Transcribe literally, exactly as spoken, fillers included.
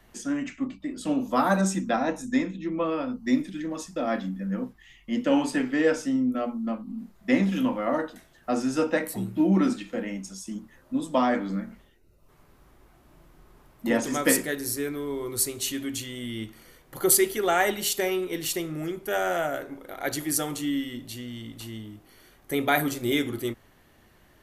interessante, porque tem, são várias cidades dentro de uma, dentro de uma cidade, entendeu? Então você vê assim, na, na, dentro de Nova York, às vezes até Sim. culturas diferentes, assim, nos bairros, né? E essa Mas você quer dizer no, no sentido de... Porque eu sei que lá eles têm, eles têm muita... A divisão de, de, de... Tem bairro de negro, tem...